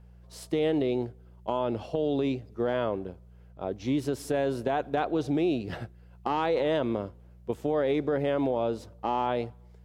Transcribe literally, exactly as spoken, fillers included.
standing on holy ground. Uh, Jesus says that that was me. I am. Before Abraham was, I